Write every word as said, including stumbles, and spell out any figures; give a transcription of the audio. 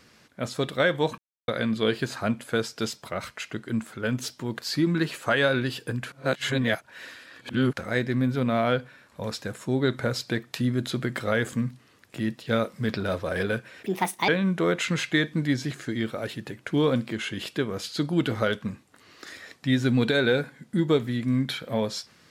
Erst vor drei Wochen war ein solches handfestes Prachtstück in Flensburg ziemlich feierlich entwaschen, dreidimensional aus der Vogelperspektive zu begreifen, geht ja mittlerweile in fast allen deutschen Städten, die sich für ihre Architektur und Geschichte was zugute halten. Diese Modelle, überwiegend aus